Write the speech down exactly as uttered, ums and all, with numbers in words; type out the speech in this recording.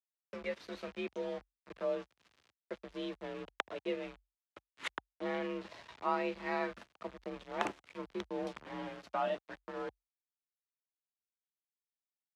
gifts to some people because Christmas Eve and like giving. And I have a couple things to wrap for people, and that's about it for